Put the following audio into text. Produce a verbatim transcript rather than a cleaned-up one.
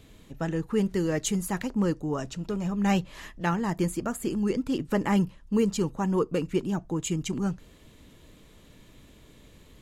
Và lời khuyên từ chuyên gia khách mời của chúng tôi ngày hôm nay đó là tiến sĩ bác sĩ Nguyễn Thị Vân Anh, nguyên trưởng khoa nội Bệnh viện Y học Cổ truyền Trung ương.